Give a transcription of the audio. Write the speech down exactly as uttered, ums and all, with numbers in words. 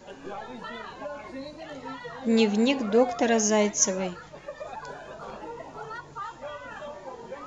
дневник доктора зайцевой